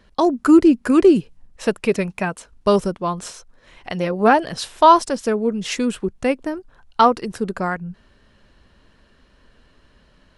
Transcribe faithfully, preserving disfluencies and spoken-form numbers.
"Oh, goody, goody," said Kit and Kat, both at once, and they ran as fast as their wooden shoes would take them out into the garden.